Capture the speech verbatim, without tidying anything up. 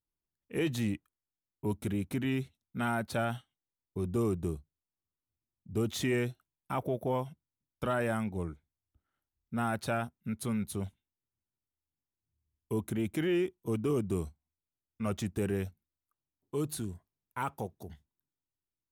E ji okirikiri na-acha odo odo dochie akwụkwọ triangle na-acha ntụ ntụ. Okirikiri odo odo nọchitere otu akụkụ